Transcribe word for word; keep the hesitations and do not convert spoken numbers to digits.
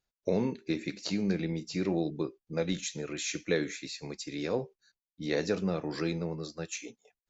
Он эффективно лимитировал бы наличный расщепляющийся материал ядерно-оружейного назначения.